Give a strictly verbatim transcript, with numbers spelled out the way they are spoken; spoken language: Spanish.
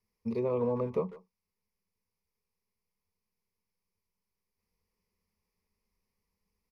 en algún momento.